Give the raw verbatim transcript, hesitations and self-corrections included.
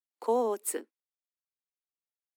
コーツ